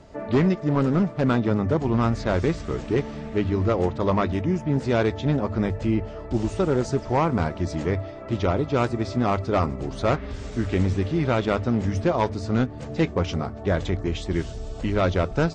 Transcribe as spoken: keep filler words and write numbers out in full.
Gemlik Limanı'nın hemen yanında bulunan serbest bölge ve yılda ortalama yedi yüz bin ziyaretçinin akın ettiği uluslararası fuar merkeziyle ticari cazibesini artıran Bursa, ülkemizdeki ihracatın yüzde altısını tek başına gerçekleştirir. İhracatta